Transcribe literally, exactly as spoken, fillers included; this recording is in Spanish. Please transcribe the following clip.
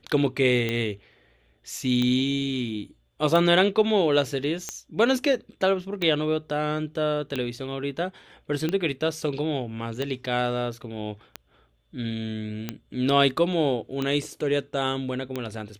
Como que sí. O sea, no eran como las series. Bueno, es que tal vez porque ya no veo tanta televisión ahorita. Pero siento que ahorita son como más delicadas. Como. mm, no hay como una historia tan buena como las de antes.